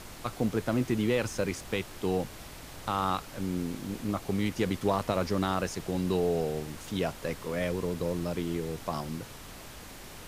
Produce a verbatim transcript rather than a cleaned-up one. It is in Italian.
completamente diversa rispetto a um, una community abituata a ragionare secondo fiat, ecco, euro, dollari o pound.